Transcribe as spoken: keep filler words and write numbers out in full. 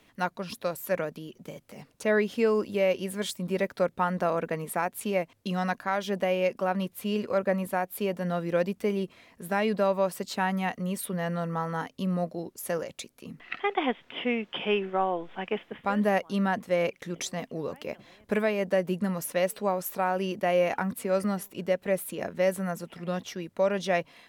nakon što se rodi dete. Terry Hill je izvršni direktor Panda organizacije i ona kaže da je glavni cilj organizacije da novi roditelji znaju da ova osjećanja nisu nenormalna i mogu se lečiti. Panda has two key roles. I guess the Panda ima dve ključne uloge. Prva je da dignemo svest u Australiji da je anksioznost i depresija vezana za trudnoću i porođaj